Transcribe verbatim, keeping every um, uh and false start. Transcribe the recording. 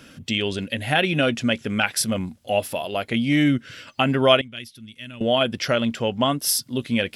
deals, and, and how do you know to make the maximum offer? Like, are you underwriting based on the N O I, the trailing twelve months, looking at a